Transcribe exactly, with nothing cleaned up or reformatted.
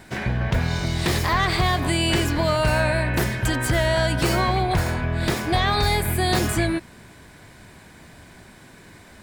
I have these words to tell you. Now listen to me.